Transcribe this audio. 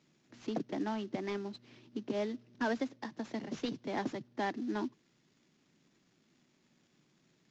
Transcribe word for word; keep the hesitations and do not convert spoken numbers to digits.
existe, ¿no? Y tenemos, y que él a veces hasta se resiste a aceptar, ¿no?